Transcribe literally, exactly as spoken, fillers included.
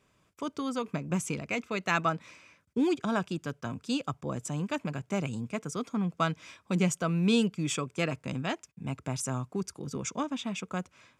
fotózok, meg beszélek egyfolytában, úgy alakítottam ki a polcainkat, meg a tereinket az otthonunkban, hogy ezt a ménkű sok gyerekkönyvet, meg persze a kuckózós olvasásokat